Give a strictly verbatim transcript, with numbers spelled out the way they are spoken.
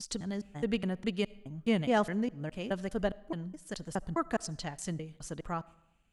to manage the beginning at the beginning in the alphabet of the alphabet and set to the second or cut syntax in the city prop.